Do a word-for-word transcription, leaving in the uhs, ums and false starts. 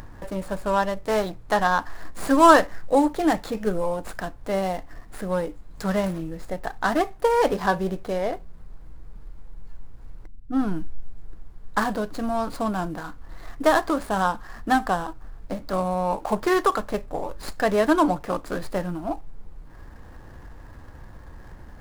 に誘われて行ったら、すごい大きな器具を使ってすごいトレーニングしてた。あれってリハビリ系？うん。あ、どっちもそうなんだ。で、あとさ、なんか、えっと、呼吸とか結構しっかりやるのも共通してるの？